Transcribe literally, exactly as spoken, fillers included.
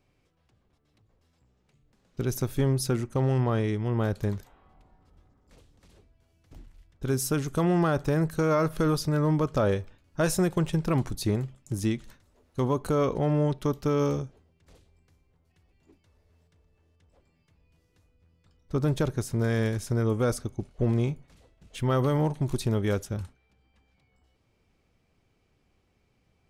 Trebuie să fim, să jucăm mult mai, mult mai atent. Trebuie să jucăm mult mai atent, că altfel o să ne luăm bătaie. Hai să ne concentrăm puțin, zic, că văd că omul tot... Tot încearcă să ne, să ne lovească cu pumnii și mai avem oricum puțină viață.